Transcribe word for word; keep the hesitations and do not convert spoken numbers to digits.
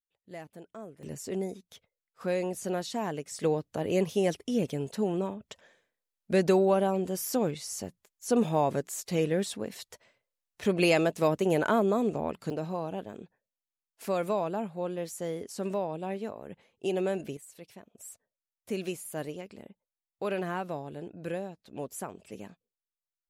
lät den alldeles unik, sjöng sina kärlekslåtar i en helt egen tonart, bedårande sorgset som havets Taylor Swift. Problemet var att ingen annan val kunde höra den. För valar håller sig som valar gör inom en viss frekvens, till vissa regler, och den här valen bröt mot samtliga.